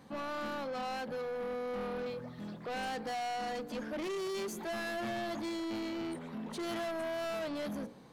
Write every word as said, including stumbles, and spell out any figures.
молодой, подайте Христа ради, червонец